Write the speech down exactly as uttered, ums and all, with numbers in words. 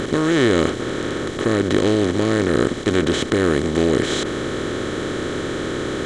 "Maria!" cried the old miner in a despairing voice.